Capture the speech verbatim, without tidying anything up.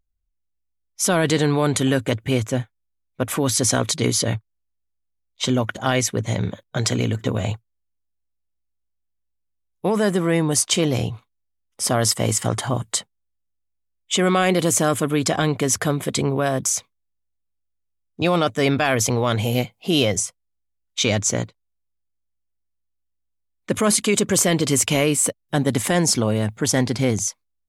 Sara didn't want to look at Peter, but forced herself to do so. She locked eyes with him until he looked away. Although the room was chilly, Sara's face felt hot. She reminded herself of Rita Anker's comforting words. "You're not the embarrassing one here, he is," she had said. The prosecutor presented his case, and the defense lawyer presented his.